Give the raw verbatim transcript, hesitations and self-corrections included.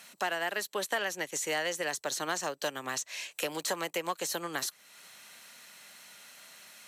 para dar respuesta a las necesidades de las personas autónomas, que mucho me temo que son unas